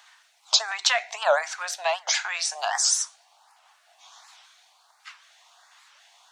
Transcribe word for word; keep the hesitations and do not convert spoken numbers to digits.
To reject the oath was made treasonous.